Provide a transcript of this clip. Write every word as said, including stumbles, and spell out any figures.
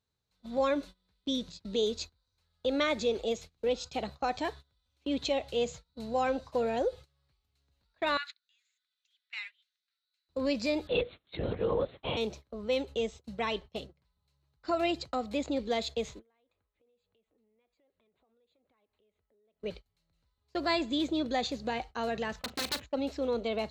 warm peach beige, imagine is rich terracotta, future is warm coral, craft is deep berry, vision is true rose, and whim is bright pink. Coverage of this new blush is light, finish is natural, and formulation type is liquid. So guys, these new blushes by Hourglass Cosmetics coming soon on their website.